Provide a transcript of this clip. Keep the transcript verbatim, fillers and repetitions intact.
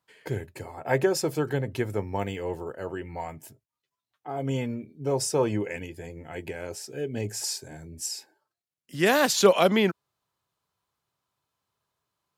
Good God. I guess if they're going to give the money over every month, I mean, they'll sell you anything, I guess. It makes sense. Yeah, so, I mean,